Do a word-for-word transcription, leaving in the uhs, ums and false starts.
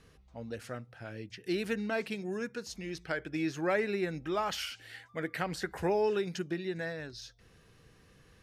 on their front page, even making Rupert's newspaper, The Israelian, blush when it comes to crawling to billionaires.